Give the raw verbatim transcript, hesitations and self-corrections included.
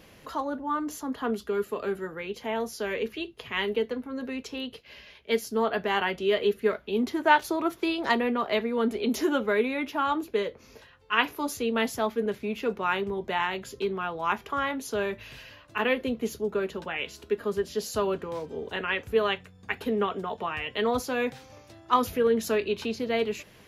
coloured ones sometimes go for over retail, so if you can get them from the boutique, it's not a bad idea if you're into that sort of thing. I know not everyone's into the rodeo charms, but I foresee myself in the future buying more bags in my lifetime, so I don't think this will go to waste because it's just so adorable and I feel like I cannot not buy it. And also, I was feeling so itchy today to